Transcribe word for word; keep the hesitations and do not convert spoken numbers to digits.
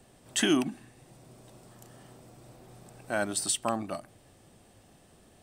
tube that is the sperm duct.